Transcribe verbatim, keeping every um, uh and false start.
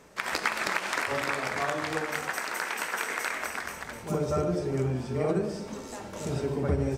Buenas tardes, señoras y señores. Nos acompaña